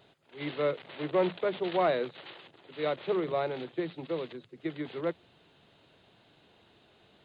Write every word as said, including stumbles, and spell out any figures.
We've, uh, we've run special wires to the artillery line in adjacent villages to give you direct...